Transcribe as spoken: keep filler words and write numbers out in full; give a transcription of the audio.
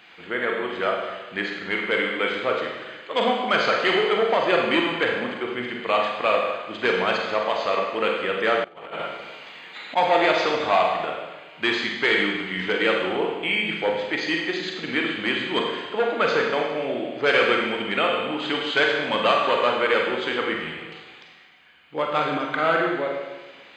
os vereadores já nesse primeiro período legislativo. Então nós vamos começar aqui, eu vou, eu vou fazer a mesma pergunta que eu fiz de praxe para os demais que já passaram por aqui até agora. Uma avaliação rápida desse período de vereador e, de forma específica, esses primeiros meses do ano. Eu vou começar então com o vereador Edmundo Miranda, no seu sétimo mandato. Boa tarde, vereador, seja bem-vindo. Boa tarde, Macário. Boa...